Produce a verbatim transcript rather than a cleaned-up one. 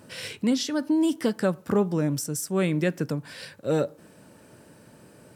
I nećeš imati nikakav problem sa svojim djetetom. Uh,